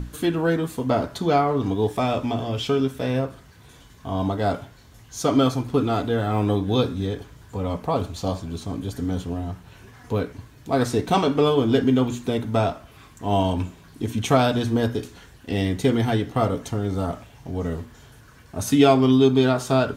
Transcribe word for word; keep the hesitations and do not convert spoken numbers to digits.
refrigerator for about two hours. I'm gonna go fire up my uh, Shirley Fab. Um, I got something else I'm putting out there. I don't know what yet, but uh, probably some sausage or something just to mess around. But like I said, comment below and let me know what you think about um, if you try this method, and tell me how your product turns out or whatever. I'll see y'all in a little bit outside.